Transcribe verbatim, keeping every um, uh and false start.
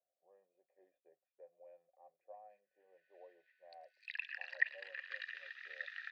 room's acoustics than when I'm trying to enjoy a snack. I have no intention of